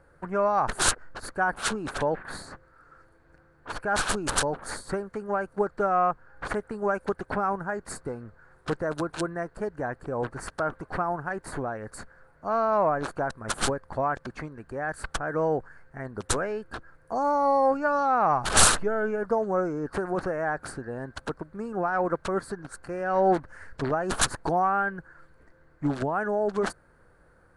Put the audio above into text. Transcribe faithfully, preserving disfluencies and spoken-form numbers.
You're off. Scot-free, folks. Scot-free, folks. Same thing like with the same thing like with the Crown Heights thing. With that, with, when that kid got killed, to spark the Crown Heights riots. Oh, I just got my foot caught between the gas pedal and the brake. Oh, yeah, you're, you're, don't worry, it, it was an accident. But the, meanwhile, the person is killed, the life is gone. You run over